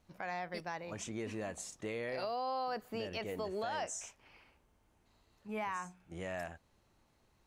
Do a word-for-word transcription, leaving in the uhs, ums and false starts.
in front of everybody. When she gives you that stare. Oh, it's the it's the look. Yeah. Yeah.